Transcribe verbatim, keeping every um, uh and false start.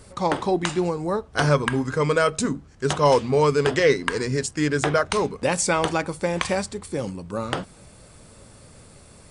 called Kobe Doing Work. I have a movie coming out too. It's called More Than a Game, and it hits theaters in October. That sounds like a fantastic film, LeBron.